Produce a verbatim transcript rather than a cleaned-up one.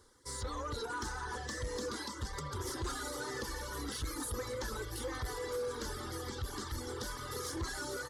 So light, thrilling, keeps me in the game. Thrilling.